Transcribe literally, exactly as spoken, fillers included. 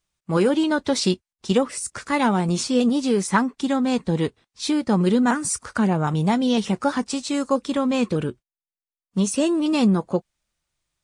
最寄りの都市、キロフスクからは西へ にじゅうさんキロメートル、州都ムルマンスクからは南へ ひゃくはちじゅうごキロメートル。にせんにねんの国